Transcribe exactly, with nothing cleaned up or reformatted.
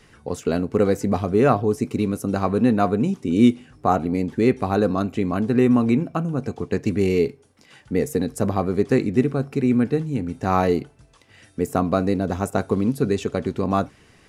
ඕස්ට්‍රේලියානු පුරවැසි භාවය අහෝසි කිරීම සඳහා වන නව නීති පාර්ලිමේන්තුවේ පහළ මන්ත්‍රී මණ්ඩලය මගින් අනුමත කොට තිබේ. මේ සෙනට් සභාව වෙත ඉදිරිපත් කිරීමට නියමිතයි. මේ සම්බන්ධයෙන් අදහසක් වමින් ස්වදේශ කටයුතු අමාත්‍ය